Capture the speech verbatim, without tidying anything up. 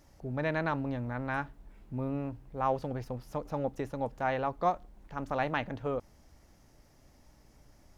กูไม่ได้แนะนำมึงอย่างนั้นนะมึงเราสงบสงบจิตสงบใจแล้วก็ทำสไลด์ใหม่กันเถอะ